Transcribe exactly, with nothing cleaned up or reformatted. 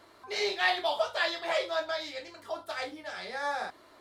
นี่ไงบอกเข้าใจยังไม่ให้เงินมาอีกอันนี้มันเข้าใจที่ไหนอะ